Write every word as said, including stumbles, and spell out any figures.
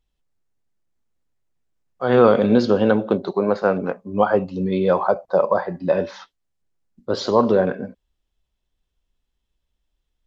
أيوة، النسبة هنا ممكن تكون مثلا من واحد لمية أو حتى واحد لألف. بس برضه يعني